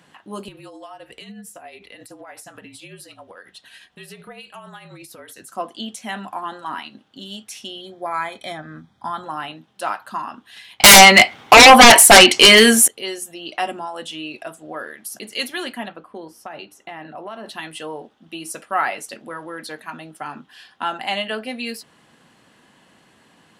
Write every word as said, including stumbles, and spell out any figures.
will give you a lot of insight into why somebody's using a word. There's a great online resource. It's called E T Y M Online, E T Y M online dot com. And all that site is, is the etymology of words. It's, it's really kind of a cool site, and a lot of the times you'll be surprised at where words are coming from. Um, and it'll give you